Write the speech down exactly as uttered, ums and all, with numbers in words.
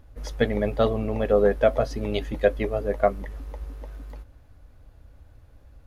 Ha experimentado un número de etapas significativas de cambio.